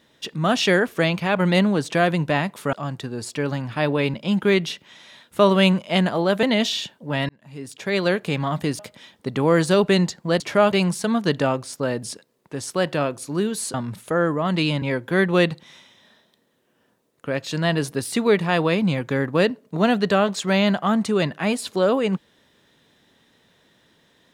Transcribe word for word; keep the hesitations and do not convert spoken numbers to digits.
Musher, Frank Haberman, was driving back from onto the Sterling Highway in Anchorage following an eleven-ish when his trailer came off his... The doors opened, let trotting some of the dog sleds, the sled dogs loose, um, Fur Rondy near Girdwood. Correction, that is the Seward Highway near Girdwood. One of the dogs ran onto an ice floe in...